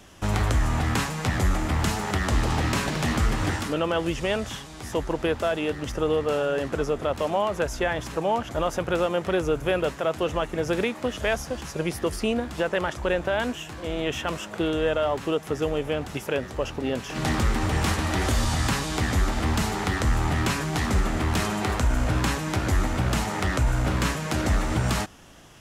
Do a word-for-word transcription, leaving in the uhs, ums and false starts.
Meu nome é Luís Mendes, sou proprietário e administrador da empresa Tratomós, S A em Estremoz. A nossa empresa é uma empresa de venda de tratores, máquinas agrícolas, peças, serviço de oficina. Já tem mais de quarenta anos e achamos que era a altura de fazer um evento diferente para os clientes.